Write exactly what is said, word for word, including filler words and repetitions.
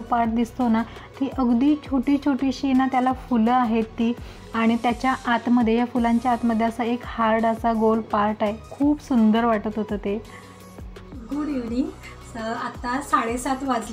Part दिसतो ना ती अगदी छोटी छोटीशी ना त्याला फुलं आहेत ती, आणि त्याच्या आतमध्ये या फुलांच्या आतमध्ये असा एक हार्ड असा गोल पार्ट आहे. खूप सुंदर वाटत होतं ते. Good evening. आता साडेसात वाजले